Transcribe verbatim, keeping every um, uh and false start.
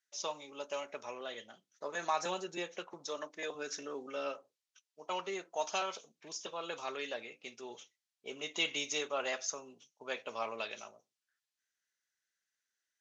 Song এগুলা তেমন একটা ভালো লাগে না, তবে মাঝে মাঝে দুই একটা খুব জনপ্রিয় হয়েছিল, ওগুলা মোটামুটি কথা বুঝতে পারলে ভালোই লাগে, কিন্তু এমনিতে ডিজে বা র‍্যাপ সং খুব একটা ভালো লাগে না আমার।